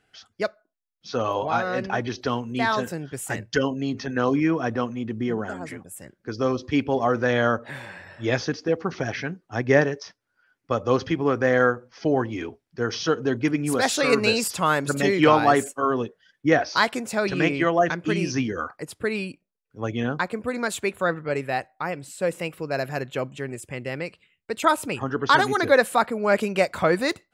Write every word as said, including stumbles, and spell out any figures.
Yep. So I, I just don't need to. I don't need to know you. I don't need to be around you because those people are there. Yes, it's their profession. I get it, but those people are there for you. They're they're giving you especially a service in these times to make too, your guys. life early. Yes, I can tell to you to make your life I'm pretty, easier. It's pretty like you know. I can pretty much speak for everybody that I am so thankful that I've had a job during this pandemic. But trust me, one hundred percent I don't want to go to fucking work and get COVID.